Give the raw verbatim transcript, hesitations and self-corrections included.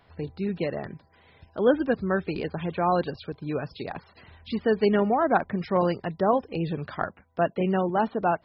They do get in. Elizabeth Murphy is a hydrologist with the U S G S. She says they know more about controlling adult Asian carp, but they know less about